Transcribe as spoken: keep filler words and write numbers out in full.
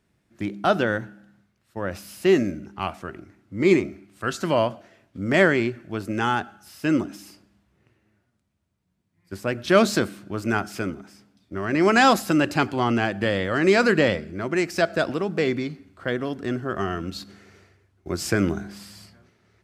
the other for a sin offering. Meaning, first of all, Mary was not sinless. Just like Joseph was not sinless, nor anyone else in the temple on that day or any other day. Nobody except that little baby cradled in her arms was sinless.